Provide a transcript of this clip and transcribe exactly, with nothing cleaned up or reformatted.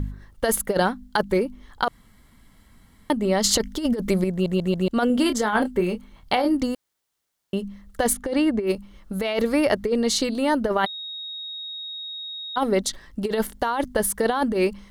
ਤਸਕਰਾਂ ਅਤੇ ਅਪਰਾਧੀਆਂ ਦੀਆਂ ਸ਼ੱਕੀ ਗਤੀਵਿਧੀਆਂ ਮੰਗੇ ਜਾਣ ਤੇ ਐਨ ਡੀ ਤਸਕਰੀ ਦੇ ਵੇਰਵੇ ਅਤੇ ਨਸ਼ੀਲੀਆਂ ਦਵਾਈਆਂ ਵਿੱਚ ਗ੍ਰਿਫਤਾਰ ਤਸਕਰਾਂ ਦੇ